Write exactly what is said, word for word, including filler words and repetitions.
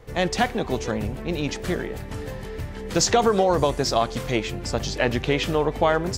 and technical training in each period. Discover more about this occupation, such as educational requirements,